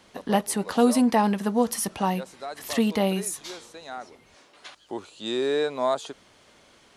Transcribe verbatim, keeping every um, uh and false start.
that led to a closing down of the water supply for three days.